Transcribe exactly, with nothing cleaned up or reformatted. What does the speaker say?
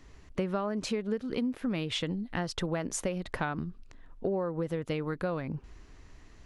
They volunteered little information as to whence they had come, or whither they were going.